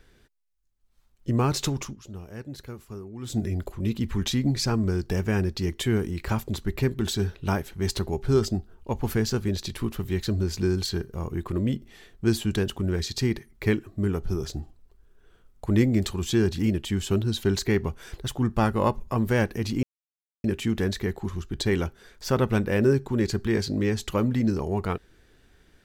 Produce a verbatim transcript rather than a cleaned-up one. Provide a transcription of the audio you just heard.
I marts to tusind og atten skrev Frede Olesen en kronik i Politiken sammen med daværende direktør i Kræftens Bekæmpelse, Leif Vestergaard Pedersen, og professor ved Institut for Virksomhedsledelse og Økonomi ved Syddansk Universitet, Kjeld Møller Pedersen. Kronikken introducerede de enogtyve sundhedsfællesskaber, der skulle bakke op om hvert af de enogtyve danske akuthospitaler, så der blandt andet kunne etableres en mere strømlinet overgang